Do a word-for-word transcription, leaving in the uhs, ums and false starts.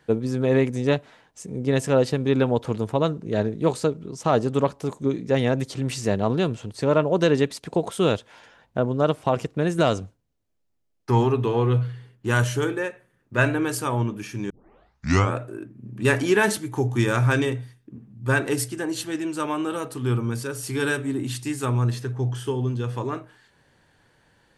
Bizim eve gidince yine sigara içen biriyle mi oturdun falan. Yani yoksa sadece durakta yan yana dikilmişiz yani, anlıyor musun? Sigaranın o derece pis bir kokusu var. Yani bunları fark etmeniz lazım. Doğru doğru. Ya şöyle, ben de mesela onu düşünüyorum. Ya, ya iğrenç bir koku ya. Hani ben eskiden içmediğim zamanları hatırlıyorum mesela. Sigara biri içtiği zaman işte kokusu olunca falan.